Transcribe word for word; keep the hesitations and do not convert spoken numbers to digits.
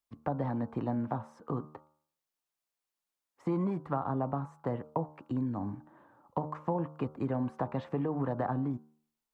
slipade henne till en vass udd. Zenit var alabaster och innom, och folket i de stackars förlorade ali